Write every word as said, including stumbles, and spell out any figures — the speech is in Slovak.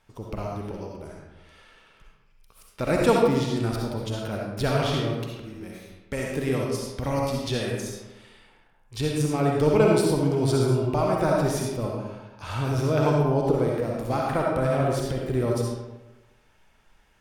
ako pravdepodobné. V treťom týždni nás potom čaká ďalší veľký príbeh. Patriots proti Jets. Jets mali dobré mužstvo minulú sezónu, pamätáte si to, ale zlého quarterbacka, dvakrát prehrali z Patriots.